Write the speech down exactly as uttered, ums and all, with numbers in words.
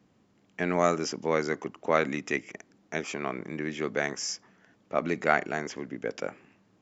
And while the supervisor could quietly take action on individual banks, public guidelines would be better